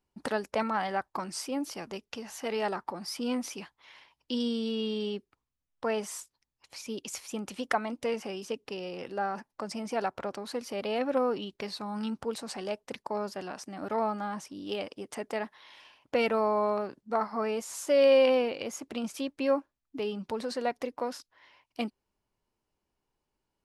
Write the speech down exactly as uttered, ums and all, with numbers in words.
entra el tema de la conciencia, de qué sería la conciencia. Y pues sí, científicamente se dice que la conciencia la produce el cerebro y que son impulsos eléctricos de las neuronas y, e- y etcétera. Pero bajo ese, ese principio de impulsos eléctricos,